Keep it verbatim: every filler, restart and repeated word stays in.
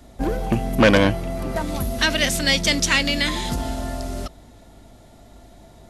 ไม่นะไงเอาไปเด็กสไนจันชัยนี่นะ